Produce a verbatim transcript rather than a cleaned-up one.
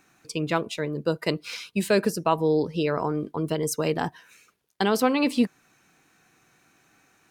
juncture in the book, and you focus above all here on on Venezuela. And I was wondering if you